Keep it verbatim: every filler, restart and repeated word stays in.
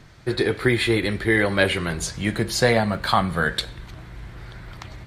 To appreciate imperial measurements, you could say I'm a convert.